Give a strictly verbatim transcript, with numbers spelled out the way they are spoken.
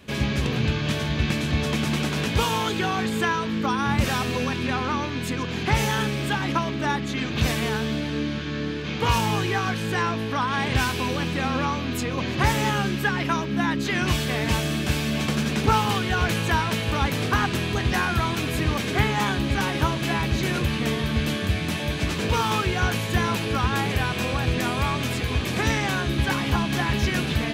Pull yourself right up with your own two hands. I hope that you can. Pull yourself right up with your own two hands. I hope that you can. Pull yourself right up with your own two hands. I hope that you can. Pull yourself right up with your own two hands. I hope that you can.